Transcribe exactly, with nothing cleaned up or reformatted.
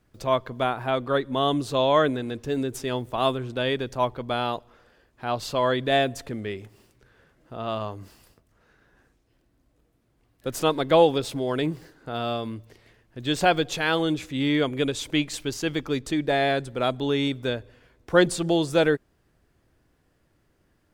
talk about how great moms are, and then the tendency on Father's Day to talk about how sorry dads can be. Um, that's not my goal this morning. Um, I just have a challenge for you. I'm going to speak specifically to dads, but I believe the principles that are